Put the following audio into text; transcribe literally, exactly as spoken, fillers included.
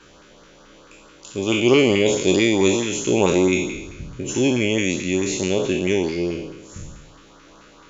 забирай меня скорей, возьми сто морей, рисуй меня везде, восемнадцать мне уже.